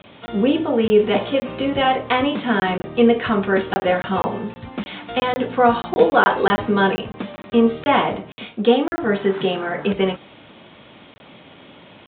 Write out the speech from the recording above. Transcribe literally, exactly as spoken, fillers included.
We believe that kids do that anytime in the comforts of their homes, and for a whole lot less money. Instead, Gamer versus Gamer is an